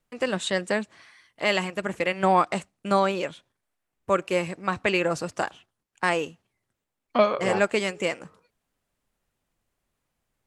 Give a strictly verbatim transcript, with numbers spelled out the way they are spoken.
en los shelters eh, la gente prefiere no, es- no ir porque es más peligroso estar ahí. Es Ah, lo que yo entiendo.